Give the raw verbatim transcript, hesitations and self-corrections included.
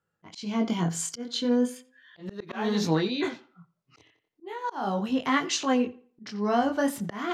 She had to have stitches. And did the guy just Um leave? No, he actually drove us back.